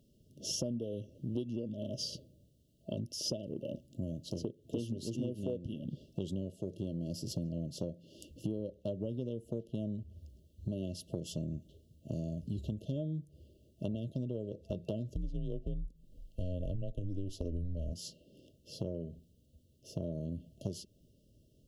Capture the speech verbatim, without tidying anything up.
Sunday vigil mass on Saturday. Right, so, so there's, there's no four p.m. There's no four p.m. mass at Saint Lawrence. So if you're a regular four p.m. mass person, uh, you can come and knock on the door. But I don't think it's going to be open, and I'm not going to be there celebrating mass. So, sorry, because